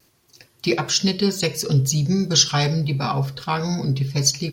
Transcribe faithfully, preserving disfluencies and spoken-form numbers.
Die Abschnitte sechs und sieben beschreiben die Beauftragung und die Festlegung